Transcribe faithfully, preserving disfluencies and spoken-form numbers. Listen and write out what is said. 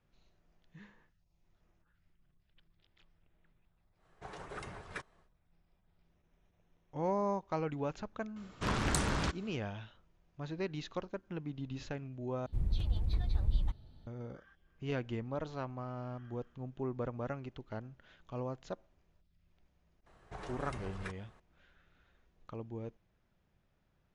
Oh, kalau di WhatsApp kan ini ya. Maksudnya Discord kan lebih didesain buat uh, iya gamer sama buat ngumpul bareng-bareng gitu kan. Kalau WhatsApp kurang kayaknya ya. Kalau buat